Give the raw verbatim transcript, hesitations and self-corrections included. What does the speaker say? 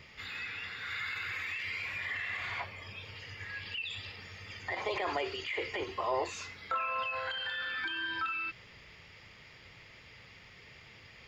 I think I might be tripping balls.